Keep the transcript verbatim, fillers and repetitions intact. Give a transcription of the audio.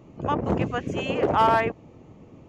म पुगेपछि आई